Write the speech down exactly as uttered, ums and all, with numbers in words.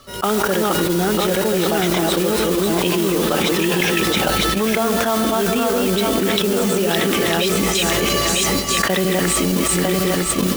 Ankara'da bulunan Japonya Başkonsoloslığı'nın eliyle ulaştığı ilk çalıştı. Bundan tam yedi yıl önce ülkemizi ziyaret etmiştiniz. Karadeniz, Karadeniz,